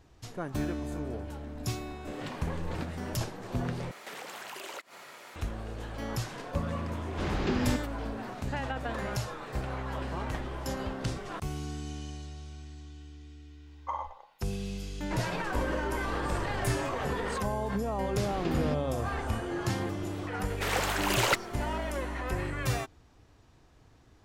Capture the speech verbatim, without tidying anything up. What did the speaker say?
干，绝对不是我。看得到灯吗？超漂亮的。